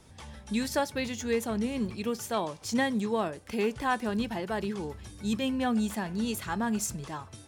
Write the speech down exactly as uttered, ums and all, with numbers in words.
뉴사우스웨일즈주에서는 이로써 지난 유월 델타 변이 발발 이후 이백 명 이상이 사망했습니다.